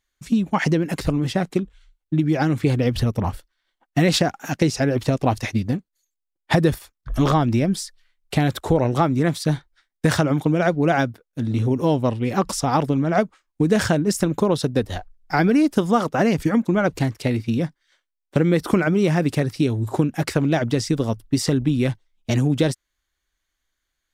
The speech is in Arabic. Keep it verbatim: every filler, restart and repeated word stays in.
في واحدة من أكثر المشاكل اللي بيعانوا فيها لعيبة الأطراف. أنا إيش أقيس على لعيبة الأطراف تحديدا؟ هدف الغامدي أمس كانت كرة الغامدي نفسه دخل عمق الملعب ولعب اللي هو الأوفر لأقصى عرض الملعب ودخل استلم كرة وسددها. عملية الضغط عليه في عمق الملعب كانت كارثية. فلما تكون العملية هذه كارثية ويكون أكثر من لاعب جالس يضغط بسلبية، يعني هو جالس